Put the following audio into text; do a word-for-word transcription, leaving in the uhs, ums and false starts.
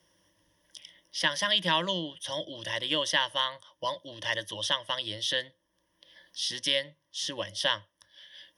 想象一条路从舞台的右下方往舞台的左上方延伸，时间是晚上，